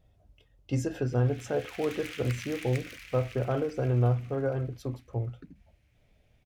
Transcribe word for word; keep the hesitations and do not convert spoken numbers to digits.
Diese für seine Zeit hohe Differenzierung war für alle seine Nachfolger ein Bezugspunkt.